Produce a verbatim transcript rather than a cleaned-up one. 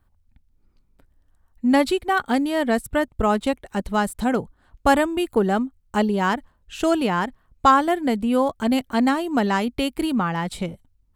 નજીકના અન્ય રસપ્રદ પ્રોજેક્ટ અથવા સ્થળો પરમ્બિકુલમ, અલિયાર, શોલિયાર, પાલર નદીઓ અને અનાઇમલાઈ ટેકરીમાળા છે.